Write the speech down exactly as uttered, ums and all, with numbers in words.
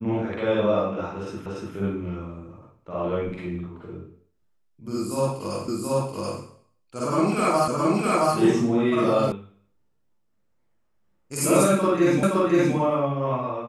حكاية بقى من أحداث أحداث الفيلم آه، بتاع لاين كينج وكده. بالظبط اه بالظبط اه طب انا ممكن ابعت طب انا ممكن ابعته اسمه إيه بقى؟ اسمه لا لا، اسمه أنت قول لي اسمه أنت قول لي اسمه أنا